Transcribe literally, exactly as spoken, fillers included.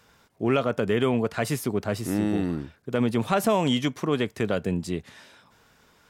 올라갔다 내려온 거 다시 쓰고 다시 쓰고 음. 그다음에 지금 화성 이주 프로젝트라든지